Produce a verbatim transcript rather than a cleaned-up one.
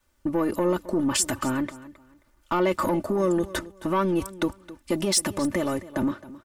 Voi olla kummastakaan. Alec on kuollut, vangittu ja Gestapon teloittama.